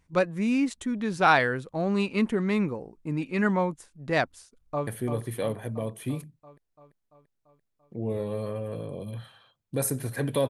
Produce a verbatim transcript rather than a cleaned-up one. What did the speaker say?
But these two desires only intermingle in the innermost depths of في لطيف قوي، بحب اقعد فيه و بس انت تحب تقعد